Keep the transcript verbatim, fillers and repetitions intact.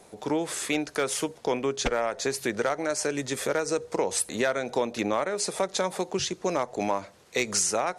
lucru, fiindcă sub conducerea acestui Dragnea se legiferează prost. Iar în continuare o să fac ce am făcut și până acum. Exact